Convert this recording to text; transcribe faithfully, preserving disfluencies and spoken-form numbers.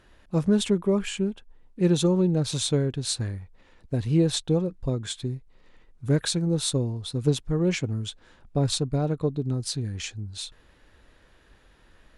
Of Mister Groschut it is only necessary to say that he is still at Pugsty, vexing the souls of his parishioners by sabbatical denunciations.